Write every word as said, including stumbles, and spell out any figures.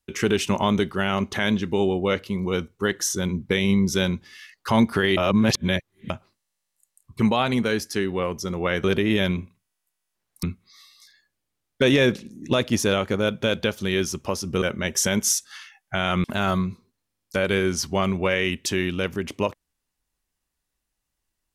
the traditional on the ground, tangible. We're working with bricks and beams and concrete, uh, combining those two worlds in a way. And but yeah, like you said, Alka, that that definitely is a possibility that makes sense. Um, um, that is one way to leverage blockchain.